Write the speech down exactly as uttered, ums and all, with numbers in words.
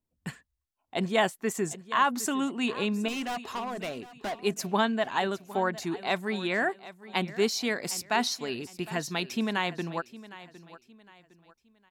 And yes, this is yes, absolutely this is a made-up holiday, made but it's one that I look forward to every year, and this year especially because my team and I have been working